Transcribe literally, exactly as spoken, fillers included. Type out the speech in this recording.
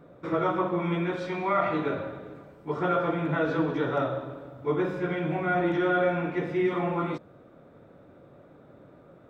خلقكم من نفس واحدة وخلق منها زوجها وبث منهما رجالا كثيرا ونساء